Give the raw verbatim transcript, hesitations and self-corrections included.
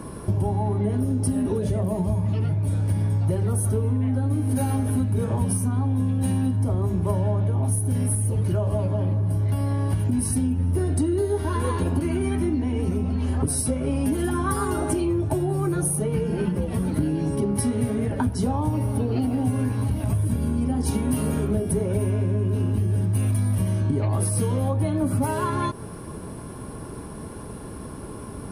Barnen du och jag, denna stunden framför brasan utan vardagsstress och krav. Nu sitter du här bredvid mig och säger allting ordnar sig. Vilken tur att jag får fira jul med dig. Jag såg en stjärna